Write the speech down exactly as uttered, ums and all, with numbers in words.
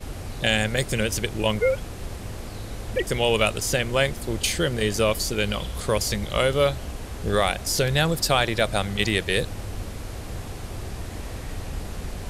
and make the notes a bit longer. Make them all about the same length. We'll trim these off so they're not crossing over. Right, so now we've tidied up our MIDI a bit.